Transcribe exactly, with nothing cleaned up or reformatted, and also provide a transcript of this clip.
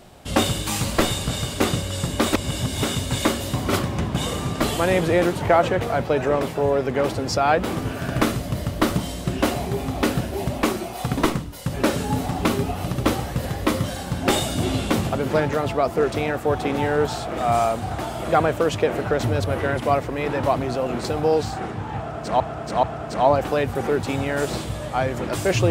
My name is Andrew Tkachuk. I play drums for The Ghost Inside. I've been playing drums for about thirteen or fourteen years. Uh, got my first kit for Christmas. My parents bought it for me. They bought me Zildjian cymbals. It's all, it's all, it's all I've played for thirteen years. I've officially